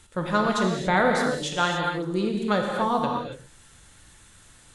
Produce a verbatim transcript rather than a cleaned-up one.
From how much embarrassment should I have relieved my father?